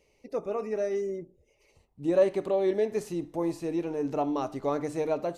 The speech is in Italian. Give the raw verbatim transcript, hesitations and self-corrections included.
Però direi, direi che probabilmente si può inserire nel drammatico, anche se in realtà